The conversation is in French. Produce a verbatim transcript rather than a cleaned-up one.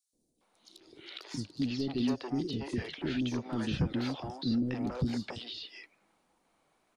Il se lia d'amitié avec le futur maréchal de France, Aimable Pélissier.